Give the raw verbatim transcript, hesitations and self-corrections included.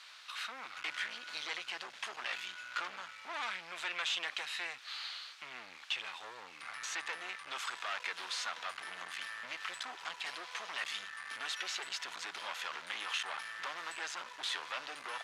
Et puis, il y a les cadeaux pour la vie, comme oh, une nouvelle machine à café. Mmh, quel arôme. Cette année, n'offrez pas un cadeau sympa pour une envie, mais plutôt un cadeau pour la vie. Nos spécialistes vous aideront à faire le meilleur choix dans nos magasins ou sur vandenborg